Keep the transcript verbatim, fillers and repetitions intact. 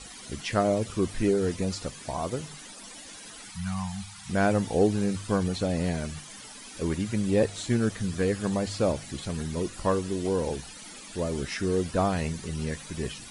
A child to appear against a father? No, madam, old and infirm as I am, I would even yet sooner convey her myself to some remote part of the world, though I were sure of dying in the expedition.